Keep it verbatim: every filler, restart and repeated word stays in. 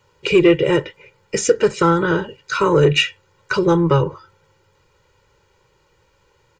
Educated at Isipathana College, Colombo.